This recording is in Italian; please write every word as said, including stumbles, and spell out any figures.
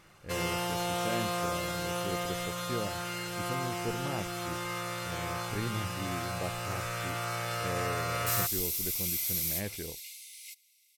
eh, la sua efficienza, le sue prestazioni. Bisogna informarsi eh, prima di imbarcarsi eh, ad esempio sulle condizioni meteo